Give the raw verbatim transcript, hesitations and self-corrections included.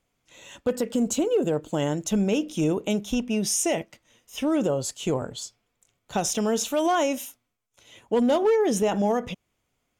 but to continue their plan to make you and keep you sick through those cures. Customers for life. Well, nowhere is that more apparent